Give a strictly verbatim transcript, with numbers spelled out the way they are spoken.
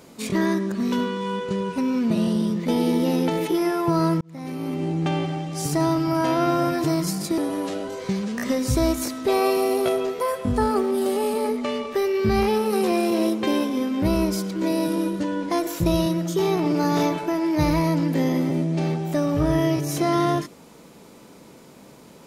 Chocolate, and maybe if you want them, some roses too. Cause it's been a long year, but maybe you missed me. I think you might remember the words of